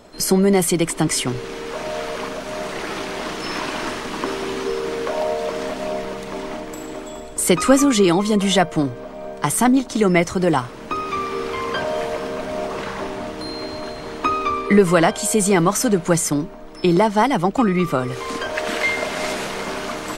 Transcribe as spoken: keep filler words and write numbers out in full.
sont menacés d'extinction. Cet oiseau géant vient du Japon, à cinq mille kilomètres de là. Le voilà qui saisit un morceau de poisson et l'avale avant qu'on le lui vole.